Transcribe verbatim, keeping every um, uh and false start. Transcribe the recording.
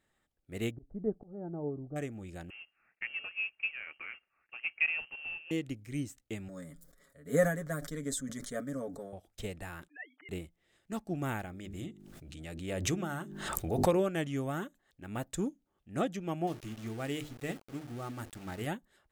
Mĩrĩngĩti ndĩkũheana ũrugarĩ mũiganu nĩ degrees ĩmwe. Rĩera rĩthakĩre gĩcunjĩ kĩa mĩrongo kenda na igĩrĩ. No kuma aramithi nginyagia Jumaa gũkorwo na riũa na matu, no Jumamothi riũa rĩhithe rungu wa matu marĩa